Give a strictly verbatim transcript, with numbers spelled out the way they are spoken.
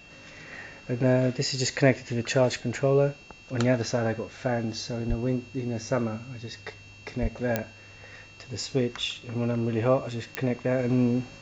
And uh, this is just connected to the charge controller. On the other side I got fans, so in the wind, in the summer I just c connect that to the switch, and when I'm really hot I just connect that and